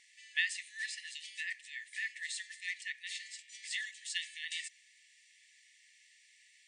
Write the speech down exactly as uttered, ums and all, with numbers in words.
Massey Ferguson is all backed by our factory certified technicians. zero percent finance.